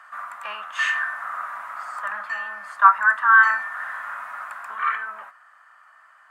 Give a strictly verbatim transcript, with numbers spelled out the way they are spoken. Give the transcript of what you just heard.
H seventeen, stop hammer time. Blue